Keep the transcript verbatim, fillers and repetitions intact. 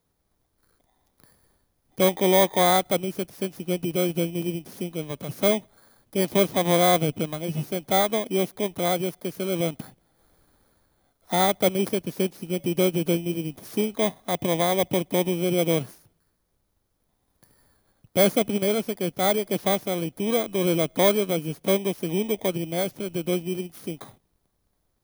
Então, coloco a ata mil setecentos e cinquenta e dois de dois mil e vinte e cinco em votação. Quem for favorável, permaneça sentado, e os contrários que se levantem. A ata mil setecentos e cinquenta e dois de dois mil e vinte e cinco, aprovada por todos os vereadores. Peço à primeira secretária que faça a leitura do relatório da gestão do segundo quadrimestre de dois mil e vinte e cinco.